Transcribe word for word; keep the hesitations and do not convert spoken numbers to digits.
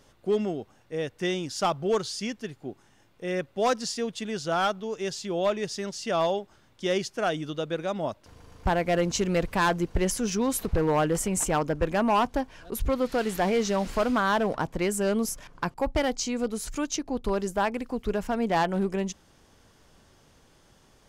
como é, tem sabor cítrico, é, pode ser utilizado esse óleo essencial que é extraído da bergamota. Para garantir mercado e preço justo pelo óleo essencial da bergamota, os produtores da região formaram, há três anos, a Cooperativa dos Fruticultores da Agricultura Familiar no Rio Grande do Sul.